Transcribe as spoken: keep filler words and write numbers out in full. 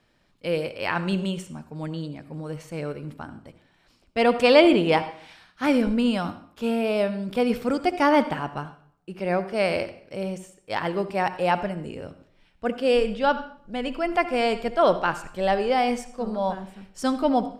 eh, a mí misma como niña, como deseo de infante. Pero ¿qué le diría? Ay, Dios mío, que, que disfrute cada etapa. Y creo que es algo que he aprendido. Porque yo me di cuenta que, que todo pasa, que la vida es como, son como